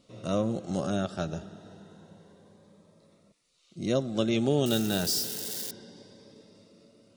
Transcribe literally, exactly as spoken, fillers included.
أو مؤاخذة. يظلمون الناس